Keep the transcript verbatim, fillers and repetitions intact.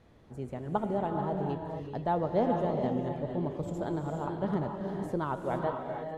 يعني البعض يرى أن هذه الدعوة غير جادة من الحكومة، خصوصا أنها رهنت صناعة وإعداد